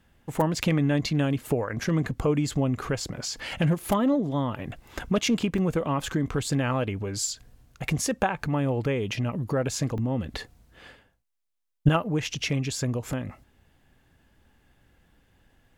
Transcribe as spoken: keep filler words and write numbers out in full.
performance came in nineteen ninety-four in Truman Capote's One Christmas, and her final line, much in keeping with her off-screen personality, was, "I can sit back in my old age and not regret a single moment, not wish to change a single thing."